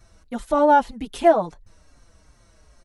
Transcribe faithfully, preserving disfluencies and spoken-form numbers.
You'll fall off and be killed.